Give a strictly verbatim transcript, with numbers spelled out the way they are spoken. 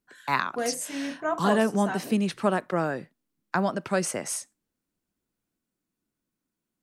out. Pues si I don't want the finished product, bro. I want the process.